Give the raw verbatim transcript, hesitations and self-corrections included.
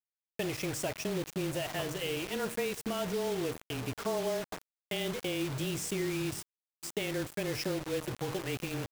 finishing section, which means it has a interface module with a decurler and a D-series standard finisher with booklet making